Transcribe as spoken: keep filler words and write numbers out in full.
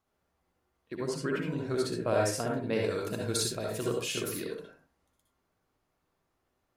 It was originally hosted by Simon Mayo, then hosted by Philip Schofield.